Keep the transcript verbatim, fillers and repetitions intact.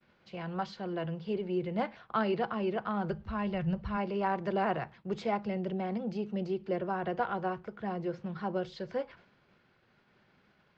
yaşayan maşgalların her birine ayrı ayrı adık paylarını paylayardılar. Bu çäklendirmäniň jikmejikleri barada Azatlyk radiosynyň habarçysy